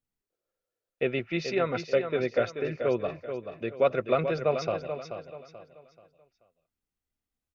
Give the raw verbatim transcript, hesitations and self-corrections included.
Edifici amb aspecte de castell feudal, de quatre plantes d'alçada.